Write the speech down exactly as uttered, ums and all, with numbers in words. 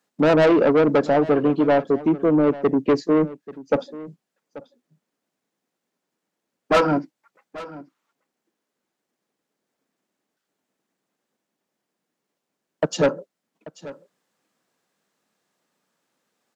मैं भाई अगर बचाव करने की बात होती तो मैं एक तरीके से सबसे हाँ, हाँ, हाँ, हाँ। अच्छा, अच्छा।